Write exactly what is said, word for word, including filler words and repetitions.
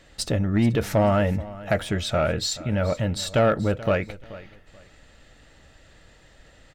and redefine exercise, you know, and start with like